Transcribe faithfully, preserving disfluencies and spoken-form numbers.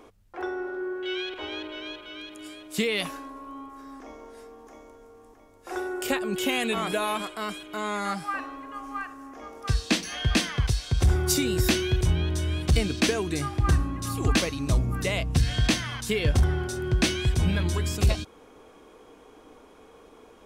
Yeah. Captain Canada, dawg. Uh, uh, uh. Cheese in the building. You already know that. Yeah. Remember Rickson.